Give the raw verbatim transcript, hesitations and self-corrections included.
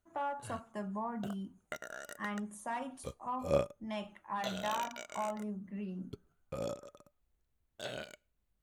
Parts of the body and sides of neck are dark olive green.